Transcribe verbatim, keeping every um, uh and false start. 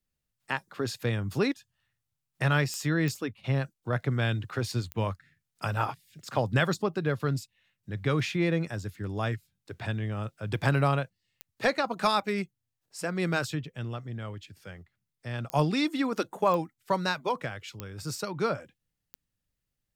at Chris Van Vliet. And I seriously can't recommend Chris's book enough. It's called Never Split the Difference, Negotiating as if your life depending on uh, depended on it. Pick up a copy, send me a message, and let me know what you think. And I'll leave you with a quote from that book, actually. This is so good.